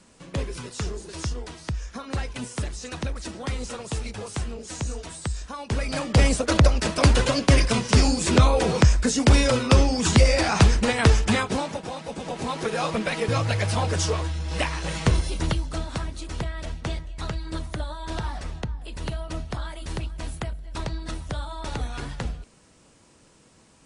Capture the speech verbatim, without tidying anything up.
Baby, it's the truth, the truth. I'm like Inception, I play with your brains, I don't sleep or snooze, snooze. I don't play no games, so don't, don't, don't, don't get it confused, no. Cause you will lose, yeah. Now, now pump, pump, pump, pump, pump it up and back it up like a Tonka truck. Dale.